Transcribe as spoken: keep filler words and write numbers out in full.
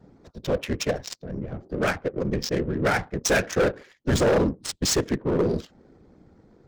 to touch your chest, and you have to rack it when they say re-rack, et cetera. There's all specific rules.